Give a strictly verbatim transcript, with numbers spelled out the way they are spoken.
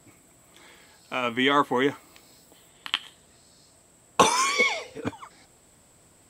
uh, V R for you.